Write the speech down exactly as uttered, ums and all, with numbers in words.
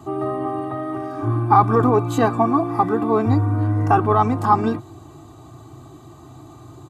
Upload হচ্ছে, এখনও upload হয়নি। তারপর আমি থাম্বনেল